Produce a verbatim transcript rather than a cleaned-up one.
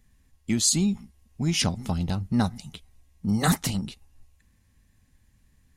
You see, we shall find out nothing. Nothing!